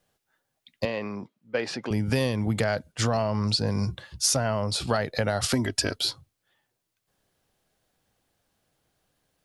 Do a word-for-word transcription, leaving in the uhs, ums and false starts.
And basically then we got drums and sounds right at our fingertips.